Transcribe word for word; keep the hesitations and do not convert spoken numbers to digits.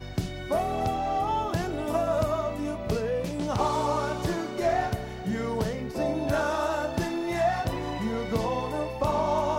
Fall in love, you're playing hard to get. You ain't seen nothing yet. You're gonna fall.